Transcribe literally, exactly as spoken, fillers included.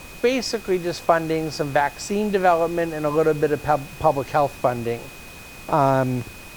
basically just funding some vaccine development and a little bit of pub public health funding. Um,